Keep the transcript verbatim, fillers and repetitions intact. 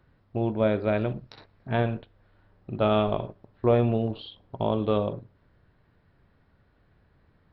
moved by xylem, and the phloem moves all the